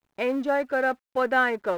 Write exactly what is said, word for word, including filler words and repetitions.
Enjoy करप पदां आयकप.